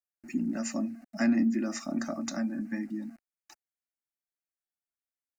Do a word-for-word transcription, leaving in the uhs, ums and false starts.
Kopien davon, eine in Villafranca und eine in Belgien.